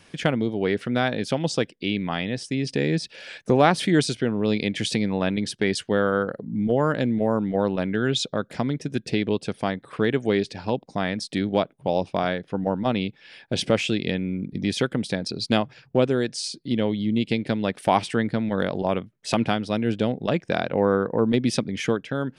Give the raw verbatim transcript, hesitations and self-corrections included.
trying to move away from that. It's almost like A minus these days. The last few years has been really interesting in the lending space, where more and more and more lenders are coming to the table to find creative ways to help clients do what qualify for more money, especially in these circumstances. Now, whether it's, you know, unique income like foster income, where a lot of sometimes lenders don't like that, or or maybe something short term,